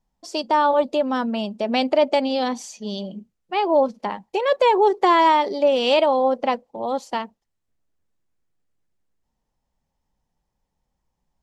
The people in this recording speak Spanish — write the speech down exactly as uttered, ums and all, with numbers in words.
Cita últimamente, me he entretenido así. Me gusta. ¿A ti no te gusta leer o otra cosa?